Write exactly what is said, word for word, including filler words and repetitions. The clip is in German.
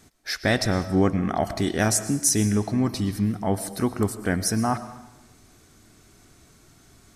Später wurden auch die ersten zehn Lokomotiven auf Druckluftbremse nachgerüstet.